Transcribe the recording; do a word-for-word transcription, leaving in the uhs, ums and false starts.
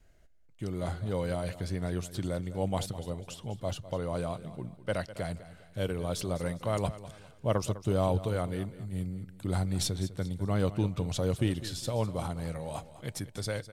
Kyllä, joo, ja ehkä siinä just silleen niin kuin omasta kokemuksesta, kun on päässyt paljon ajaa niin kuin peräkkäin erilaisilla renkailla varustettuja autoja, niin, niin kyllähän niissä sitten niin kuin ajotuntumassa, ajofiiliksessä on vähän eroa. Et sitten se